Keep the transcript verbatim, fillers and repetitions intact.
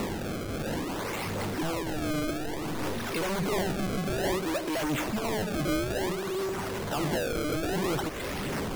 Era mucho la, la visión, tanto